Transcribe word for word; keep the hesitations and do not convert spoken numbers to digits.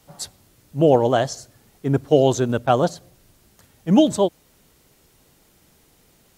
more or less, in the pores in the pellet. In molten salt,